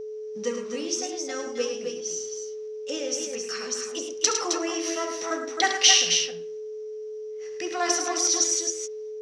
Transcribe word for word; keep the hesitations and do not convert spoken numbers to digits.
The reason no babies is because it took away from production. People are supposed to